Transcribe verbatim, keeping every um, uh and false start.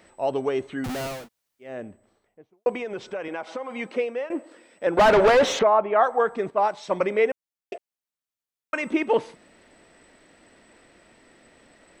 all the way through now and the end. And so we'll be in the study. Now, some of you came in and right away saw the artwork and thought somebody made a mistake. How many people